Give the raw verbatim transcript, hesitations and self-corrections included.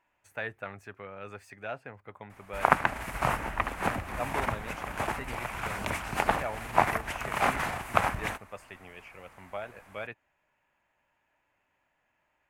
стать там, типа, завсегдатаем в каком-то баре. Там был момент, что последний вечер, я, у меня был вообще интересно последний вечер в этом баре. баре.